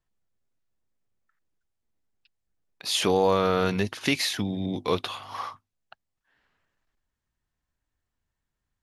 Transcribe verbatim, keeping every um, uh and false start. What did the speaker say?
Sur euh, Netflix ou autre?